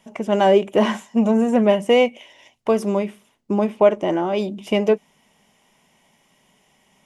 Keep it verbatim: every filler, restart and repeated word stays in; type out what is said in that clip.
que son adictas. Entonces se me hace pues muy, muy fuerte, ¿no? Y siento